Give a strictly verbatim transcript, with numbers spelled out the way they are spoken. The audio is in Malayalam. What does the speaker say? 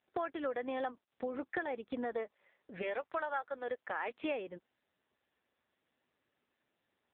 സ്പോട്ടിലുടനീളം പുഴുക്കളരിക്കുന്നത് വെറുപ്പുളവാക്കുന്ന ഒരു കാഴ്ചയായിരുന്നു.